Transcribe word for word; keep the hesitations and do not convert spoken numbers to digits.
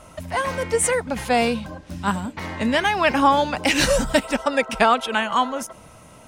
found the dessert buffet. Uh-huh. And then I went home and laid on the couch and I almost